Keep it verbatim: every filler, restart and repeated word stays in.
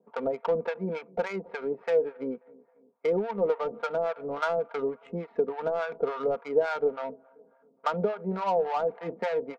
ma i contadini presero i servi e uno lo bastonarono, un altro lo uccisero, un altro lo lapidarono. Mandò di nuovo altri servi